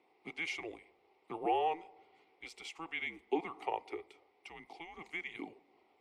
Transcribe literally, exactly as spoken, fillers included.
Additionally, Iran is distributing other content to include a video